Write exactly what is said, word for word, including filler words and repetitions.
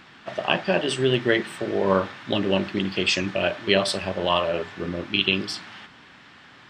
The iPad is really great for one-to-one communication, but we also have a lot of remote meetings.